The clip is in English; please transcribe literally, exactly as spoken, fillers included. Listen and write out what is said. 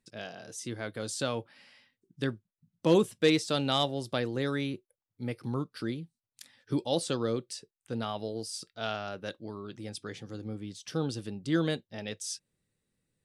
uh, see how it goes. So they're both based on novels by Larry McMurtry, who also wrote the novels uh, that were the inspiration for the movies Terms of Endearment, and it's